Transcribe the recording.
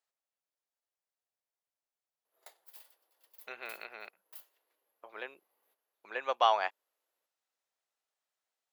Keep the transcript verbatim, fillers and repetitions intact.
อือฮึๆผมเล่นผมเล่นเบาๆไง